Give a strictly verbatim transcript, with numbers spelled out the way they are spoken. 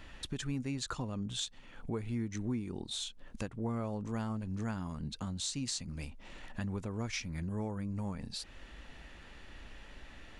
Between these columns were huge wheels that whirled round and round unceasingly and with a rushing and roaring noise.